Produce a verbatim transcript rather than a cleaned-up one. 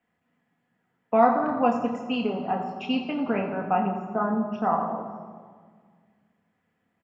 Barber was succeeded as chief engraver by his son Charles.